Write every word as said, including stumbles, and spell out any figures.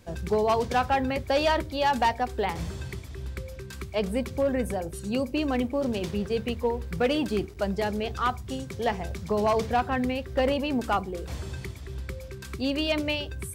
गोवा उत्तराखंड में तैयार किया backup plan. Exit poll results, UP Manipur में बीजेपी को बड़ी जीत, पंजाब में आप की लहर, गोवा उत्तराखंड में करीबी मुकाबले। ईवीएम में